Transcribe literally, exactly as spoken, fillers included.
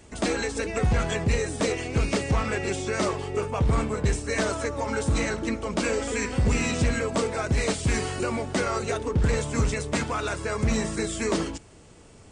Laissez devient un désir. Quand tu vois mes déchets, peuvent pas prendre le dessert. C'est comme le ciel qui me tombe dessus. Oui, j'ai le regard déçu. Dans mon cœur, y'a trop de blessures. J'inspire par la thermie, c'est sûr.